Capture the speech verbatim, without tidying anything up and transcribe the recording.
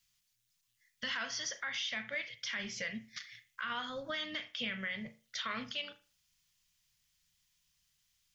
The houses are Shepard Tyson, Alwyn Cameron, Tonkin